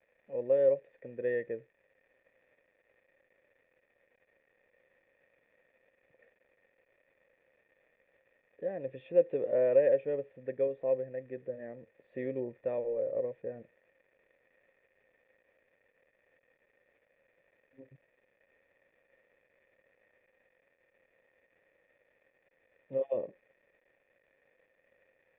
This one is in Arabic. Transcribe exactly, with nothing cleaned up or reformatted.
والله رحت اسكندريه كده. يعني في الشتاء بتبقى رايقه شويه، بس ده الجو صعب هناك جدا يا عم، سيول وبتاع وقرف يعني. اه.